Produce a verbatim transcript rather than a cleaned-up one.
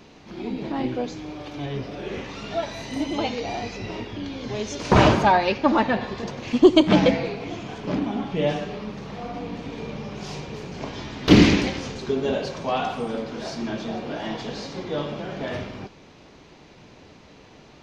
Hi, Chris. Hi. Oh my gosh. Wait, sorry. Come on. Yeah. It's good that it's quiet for her because, you know, she's a bit anxious. Good girl. Okay.